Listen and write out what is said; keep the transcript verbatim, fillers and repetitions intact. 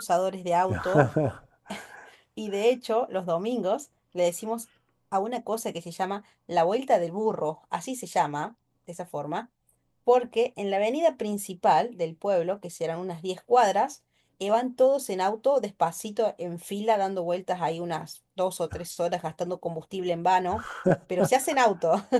usadores de auto. Y de hecho, los domingos le decimos a una cosa que se llama la vuelta del burro, así se llama, de esa forma, porque en la avenida principal del pueblo, que serán unas diez cuadras, eh, van todos en auto despacito, en fila, dando vueltas ahí unas dos o tres horas, gastando combustible en vano, pero se hacen auto.